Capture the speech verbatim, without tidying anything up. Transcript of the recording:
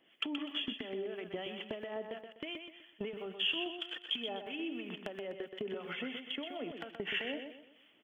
toujours supérieur, eh bien, il fallait adapter les ressources qui arrivent, il fallait adapter leur gestion, et ça c'est fait